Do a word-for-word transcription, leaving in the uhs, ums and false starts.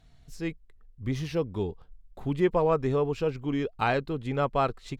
forensic বিশেষজ্ঞ খুঁজে পাওয়া দেহাবশেষগুলির আয়ত জিনা পার্ক